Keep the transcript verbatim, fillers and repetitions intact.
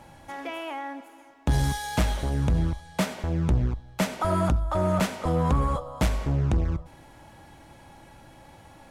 dance. Oh, oh, oh.